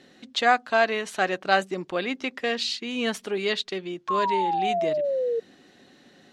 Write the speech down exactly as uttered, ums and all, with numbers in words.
cea care s-a retras din politică și instruiește viitorii lideri.